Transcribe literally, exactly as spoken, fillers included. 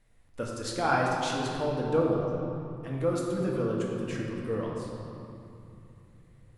Thus disguised, she is called the Dogal, and goes through the village with a troop of girls.